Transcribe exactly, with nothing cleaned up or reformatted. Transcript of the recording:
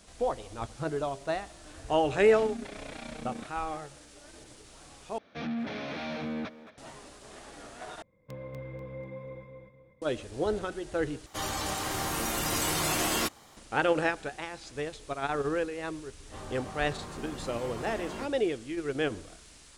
forty. Knock a hundred off that. All hail the power. one hundred thirty. I don't have to ask this, but I really am impressed to do so, and that is, how many of you remember